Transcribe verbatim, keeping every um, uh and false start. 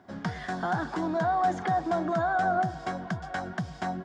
окуналась как могла.